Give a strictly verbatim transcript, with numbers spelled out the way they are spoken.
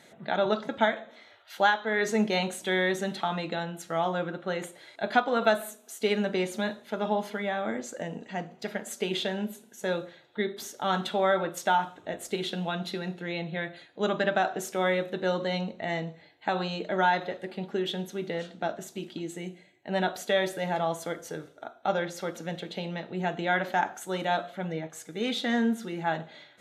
Gotta look the part. Flappers and gangsters and Tommy guns were all over the place. A couple of us stayed in the basement for the whole three hours and had different stations. So groups on tour would stop at station one, two, and three and hear a little bit about the story of the building and how we arrived at the conclusions we did about the speakeasy. And then upstairs they had all sorts of other sorts of entertainment. We had the artifacts laid out from the excavations. We had